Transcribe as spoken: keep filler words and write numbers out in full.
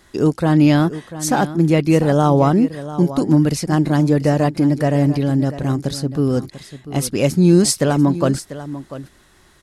Ukraina saat menjadi relawan untuk membersihkan ranjau darat di negara yang dilanda perang tersebut. S B S News telah mengkonfirmasi